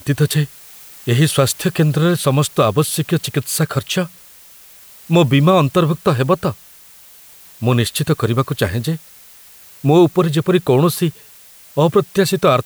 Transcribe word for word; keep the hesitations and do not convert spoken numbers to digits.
ଚିନ୍ତିତ ଯେ ଏହି ସ୍ୱାସ୍ଥ୍ୟ କେନ୍ଦ୍ରରେ ସମସ୍ତ ଆବଶ୍ୟକୀୟ ଚିକିତ୍ସା ଖର୍ଚ୍ଚ ମୋ ବୀମା ଅନ୍ତର୍ଭୁକ୍ତ ହେବ ତ? ମୁଁ ନିଶ୍ଚିତ କରିବାକୁ ଚାହେଁ ଯେ ମୋ ଉପରେ ଯେପରି କୌଣସି ଅପ୍ରତ୍ୟାଶିତ